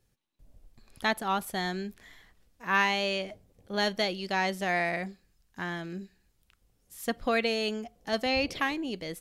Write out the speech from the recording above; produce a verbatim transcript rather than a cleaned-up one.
That's awesome. I love that you guys are um, supporting a very tiny business.